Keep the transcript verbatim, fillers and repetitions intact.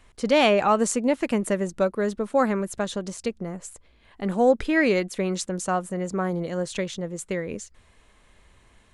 Today, all the significance of his book rose before him with special distinctness, and whole periods ranged themselves in his mind in illustration of his theories.